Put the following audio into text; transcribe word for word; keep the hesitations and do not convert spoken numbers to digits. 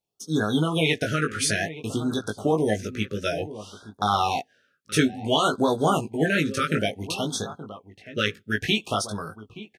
you know, you're never going to get the one hundred percent. If you can get the quarter of the people, though, uh, to one, well, one, we're not even talking about retention, like repeat customer.